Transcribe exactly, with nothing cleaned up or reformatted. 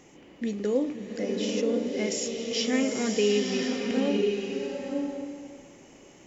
Window that is shown as shine all day with pearl